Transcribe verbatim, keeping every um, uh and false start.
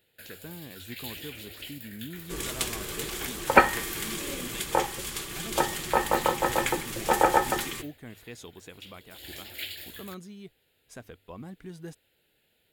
Avec le temps, S V Contra vous a coûté des milliers de dollars en frais. Aucun frais sur vos services bancaires courants. Autrement dit, ça fait pas mal plus de...